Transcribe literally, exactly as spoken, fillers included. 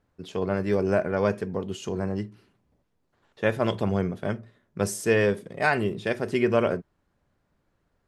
الشغلانة دي ولا لأ، رواتب برضو الشغلانة دي. شايفها نقطة مهمة، فاهم؟ بس آه، يعني شايفها تيجي ضرر.